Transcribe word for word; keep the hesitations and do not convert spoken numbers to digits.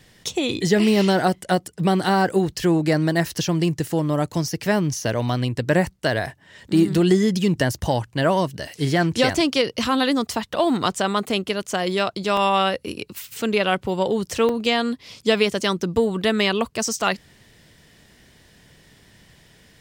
Okay. Jag menar att, att man är otrogen, men eftersom det inte får några konsekvenser om man inte berättar det, det mm. då lider ju inte ens partner av det egentligen. Jag tänker, handlar det nog tvärtom att så här, man tänker att så här, jag, jag funderar på att vara otrogen, jag vet att jag inte borde, men jag lockar så starkt